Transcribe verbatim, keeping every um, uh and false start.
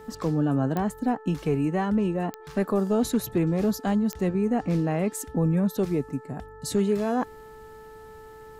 como la madrastra y querida amiga, recordó sus primeros años de vida en la ex Unión Soviética. Su llegada